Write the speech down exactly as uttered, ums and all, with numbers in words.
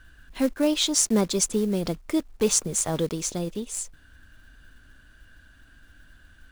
Her Gracious Majesty made a good business out of these ladies.